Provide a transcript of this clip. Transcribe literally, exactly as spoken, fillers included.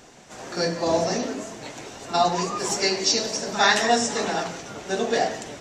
Good bowling. I'll leave the state champs and finalists in a little bit.